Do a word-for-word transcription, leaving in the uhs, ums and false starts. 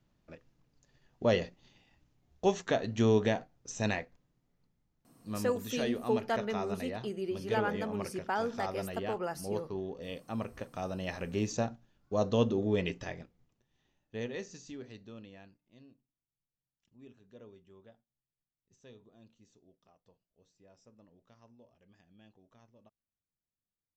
waayahay qofka jooga Sanaag Seu fill fou també músic i dirigir la banda municipal d'aquesta població. Wuxuu amar ka qaadanaya Hargeysa waa dood ugu weyn taagan. Reer S C waxay doonayaan in wiilka Garowe jooga isaga go'aankiisa uu qaato oo siyaasadan uu ka hadlo arrimaha ammaanka uu ka hadlo